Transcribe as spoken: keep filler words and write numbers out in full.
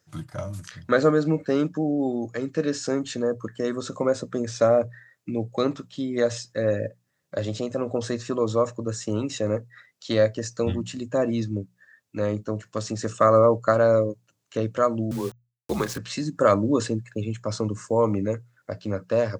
Complicado. Mas, ao mesmo tempo, é interessante, né? Porque aí você começa a pensar no quanto que a, é, a gente entra no conceito filosófico da ciência, né? Que é a questão hum. do utilitarismo, né? Então, tipo assim, você fala, ah, o cara quer ir para a Lua. Pô, mas você precisa ir para a Lua, sendo que tem gente passando fome, né? Aqui na Terra.